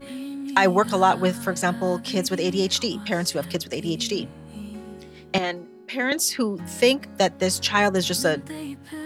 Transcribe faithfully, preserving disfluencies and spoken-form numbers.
I work a lot with, for example, kids with A D H D, parents who have kids with A D H D. And parents who think that this child is just a